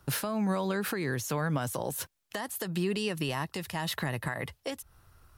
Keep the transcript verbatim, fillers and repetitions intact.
foam roller for your sore muscles. That's the beauty of the Active Cash credit card. It's